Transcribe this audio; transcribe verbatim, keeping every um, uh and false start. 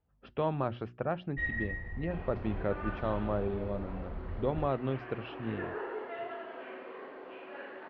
Что, Маша, страшно тебе? Нет, папенька, отвечала Марья Ивановна, дома одной страшнее.